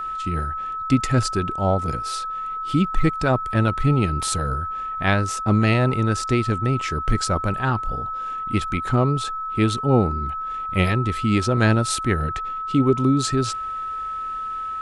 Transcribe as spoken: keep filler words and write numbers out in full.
Gier detested all this. He picked up an opinion, sir, as a man in a state of nature picks up an apple. It becomes his own, and if he is a man of spirit, he would lose his